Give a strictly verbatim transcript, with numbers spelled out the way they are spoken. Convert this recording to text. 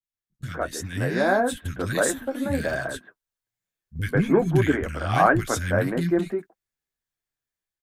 Kad es neēdu, tad lai es par neēdu. Bet nu gudrie brāļi par saimniekiem tik